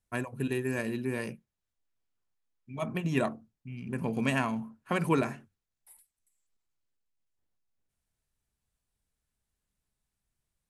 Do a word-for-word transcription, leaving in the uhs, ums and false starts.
น้อยลงขึ้นเรื่อยๆเรื่อยๆผมว่าไม่ดีหรอกอืมเป็นผมผมไม่เอาถ้าเป็นคุณล่ะ